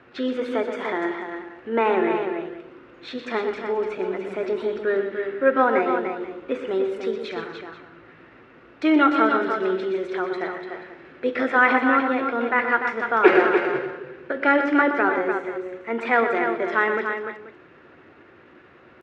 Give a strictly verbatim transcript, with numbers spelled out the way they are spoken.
Jesus said to her, Mary. She turned towards him and said in Hebrew, Rabboni, this means teacher. Do not hold on to me, Jesus told her, because I have not yet gone back up to the Father, but go to my brothers and tell them that I am